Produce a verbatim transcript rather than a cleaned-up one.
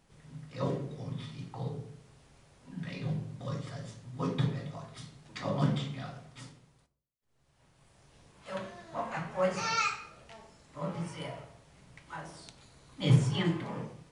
Eu consigo, tenho coisas muito melhores que eu não tinha antes. Eu, qualquer coisa, vou dizer, mas me sinto